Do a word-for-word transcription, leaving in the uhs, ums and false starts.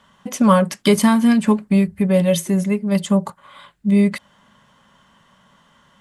Ettim artık. Geçen sene çok büyük bir belirsizlik ve çok büyük